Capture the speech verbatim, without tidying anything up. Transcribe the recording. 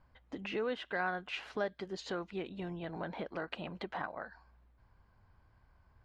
The Jewish Granach fled to the Soviet Union when Hitler came to power.